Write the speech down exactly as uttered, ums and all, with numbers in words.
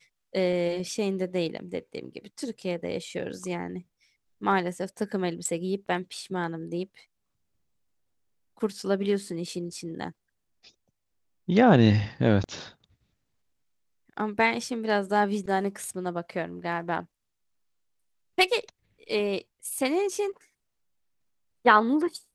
e, şeyinde değilim dediğim gibi. Türkiye'de yaşıyoruz yani. Maalesef takım elbise giyip ben pişmanım deyip kurtulabiliyorsun işin içinden. Yani evet. Ama ben işin biraz daha vicdani kısmına bakıyorum galiba. Peki e, senin için yanlış